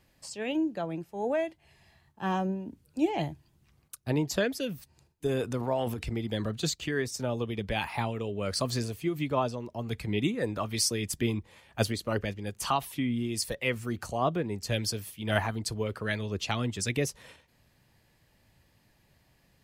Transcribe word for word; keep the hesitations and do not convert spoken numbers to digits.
doing going forward. Um, yeah. And in terms of the the role of a committee member, I'm just curious to know a little bit about how it all works. Obviously, there's a few of you guys on, on the committee, and obviously it's been, as we spoke about, it's been a tough few years for every club, and in terms of, you know, having to work around all the challenges. I guess